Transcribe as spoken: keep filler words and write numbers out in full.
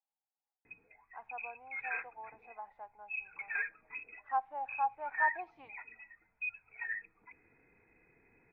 عصبانی میشود و غرش وحشتناکی میکند. خفه خفه خفه شید.